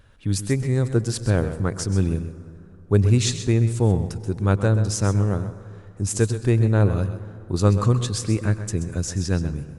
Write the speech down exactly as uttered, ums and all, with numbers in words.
He was thinking of the despair of Maximilian, when he should be informed that Madame de Saint Méran, instead of being an ally, was unconsciously acting as his enemy.